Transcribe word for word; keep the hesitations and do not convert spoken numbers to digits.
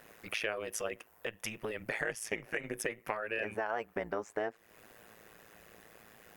show, it's like a deeply embarrassing thing to take part in. Is that like Bindlestiff?